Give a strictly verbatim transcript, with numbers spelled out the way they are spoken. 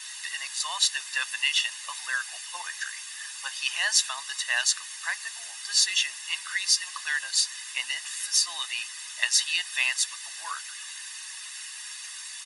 an exhaustive definition of lyrical poetry, but he has found the task of practical decision increase in clearness and in facility as he advanced with the work.